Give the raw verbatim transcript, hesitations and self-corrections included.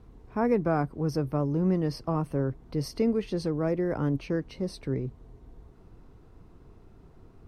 Hagenbach was a voluminous author, distinguished as a writer on church history.